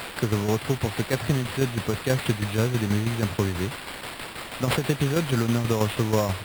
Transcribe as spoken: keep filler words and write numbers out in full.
que je vous retrouve pour ce quatrième épisode du podcast du jazz et des musiques improvisées. Dans cet épisode, j'ai l'honneur de recevoir